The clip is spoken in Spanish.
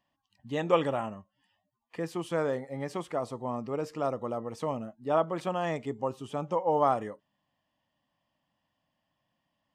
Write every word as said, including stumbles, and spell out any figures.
Yendo al grano, ¿qué sucede en esos casos cuando tú eres claro con la persona? Ya la persona X, por su santo ovario,